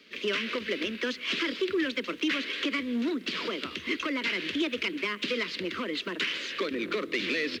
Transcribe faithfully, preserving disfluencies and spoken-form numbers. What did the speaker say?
Complementos, artículos deportivos que dan mucho juego, con la garantía de calidad de las mejores marcas. Con El Corte Inglés